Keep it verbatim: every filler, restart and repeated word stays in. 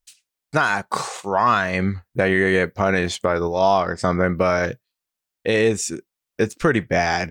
not a crime that you're gonna get punished by the law or something, but it's it's pretty bad.